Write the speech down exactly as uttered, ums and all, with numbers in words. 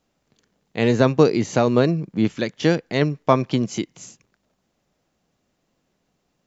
an example is salmon with lecture and pumpkin seeds